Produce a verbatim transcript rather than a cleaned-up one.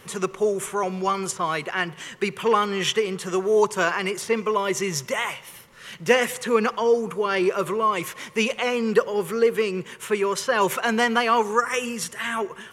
to the pool from one side and be plunged into the water, and it symbolizes death. Death to an old way of life, the end of living for yourself. And then they are raised out